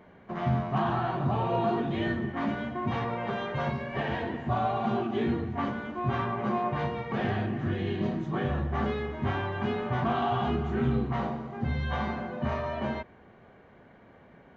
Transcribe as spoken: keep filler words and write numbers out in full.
I'll hold you and fold you, and dreams will come true.